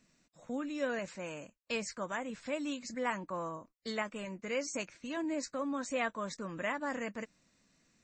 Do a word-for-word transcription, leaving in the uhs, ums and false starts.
Julio F. Escobar y Félix Blanco, la que en tres secciones como se acostumbraba representar